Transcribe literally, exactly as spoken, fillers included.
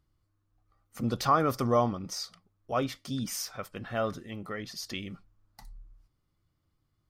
From the time of the Romans, white geese have been held in great esteem.